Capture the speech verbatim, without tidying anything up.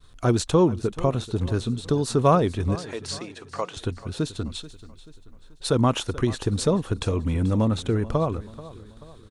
I was told that Protestantism still survived in this head seat of Protestant resistance. So much the priest himself had told me in the monastery parlour.